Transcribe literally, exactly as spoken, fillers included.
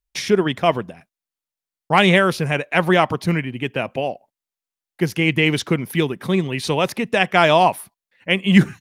should have recovered that. Ronnie Harrison had every opportunity to get that ball because Gabe Davis couldn't field it cleanly. So let's get that guy off. And you